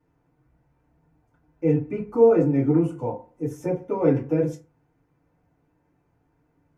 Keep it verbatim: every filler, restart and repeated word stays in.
El pico es negruzco, excepto el tercio inferior, que es blanco.